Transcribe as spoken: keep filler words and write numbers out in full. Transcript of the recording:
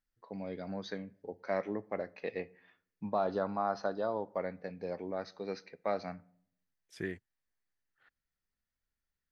como digamos, enfocarlo para que vaya más allá o para entender las cosas que pasan. Sí.